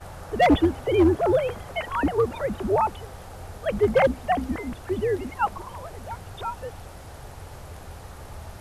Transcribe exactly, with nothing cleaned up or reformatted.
Eventually fitting with police and other parts of watches, like the dead specimens preserved in alcohol in a doctor's office.